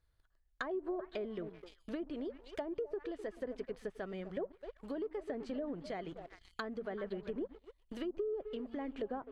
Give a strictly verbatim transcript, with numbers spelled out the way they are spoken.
ఐఓఎల్లు వీటిని కంటి శుక్ల శస్త్రచికిత్స సమయంలో గుళిక సంచిలో ఉంచాలి. అందువల్ల వీటిని ద్వితీయ ఇంప్లాంట్లుగా